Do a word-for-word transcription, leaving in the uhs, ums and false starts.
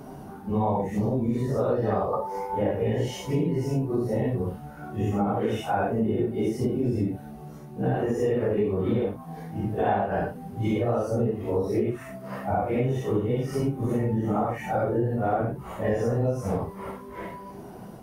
novos no início da sala de aula e apenas trinta e cinco por cento dos mapas atenderam esse requisito. Na terceira categoria, que trata de relação entre conceitos, apenas oitenta e cinco por cento dos mapas apresentaram essa relação.